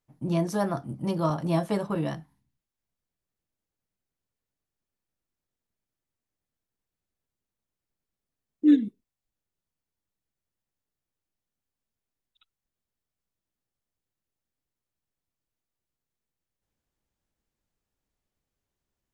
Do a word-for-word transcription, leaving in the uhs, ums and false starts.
年钻的那个年费的会员。嗯，